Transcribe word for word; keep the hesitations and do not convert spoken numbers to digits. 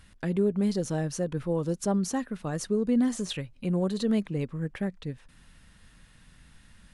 I do admit, as I have said before, that some sacrifice will be necessary in order to make labor attractive.